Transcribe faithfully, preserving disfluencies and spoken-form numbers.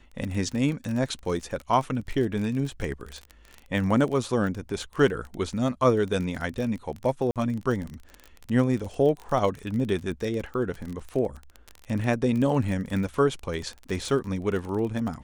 and his name and exploits had often appeared in the newspapers, and when it was learned that this critter was none other than the identical buffalo-hunting Brigham, nearly the whole crowd admitted that they had heard of him before, and had they known him in the first place, they certainly would have ruled him out.